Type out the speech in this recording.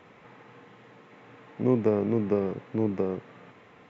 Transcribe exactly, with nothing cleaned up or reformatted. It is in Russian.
ну да ну да ну да